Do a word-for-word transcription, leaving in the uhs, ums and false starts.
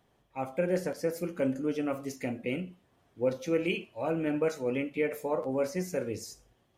After the successful conclusion of this campaign, virtually all members volunteered for overseas service.